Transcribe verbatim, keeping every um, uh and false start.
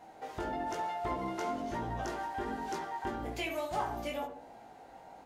But they roll up, they don't...